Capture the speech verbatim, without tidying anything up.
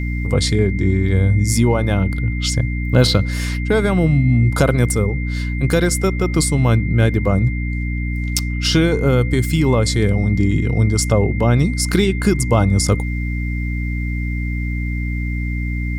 după aceea de ziua neagră, știi? Așa. Și eu aveam un carnețel în care stă toată suma mea de bani și uh, pe fila aceea unde, unde stau banii scrie câți bani o să